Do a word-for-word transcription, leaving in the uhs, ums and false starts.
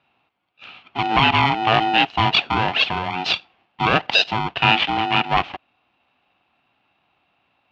In later non-advanced graph stories, reps to occasionally be referenced.